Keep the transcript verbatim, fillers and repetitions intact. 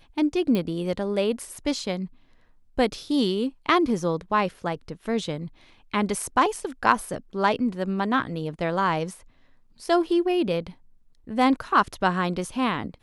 and dignity that allayed suspicion. But he and his old wife liked diversion, and a spice of gossip lightened the monotony of their lives. So he waited, then coughed behind his hand.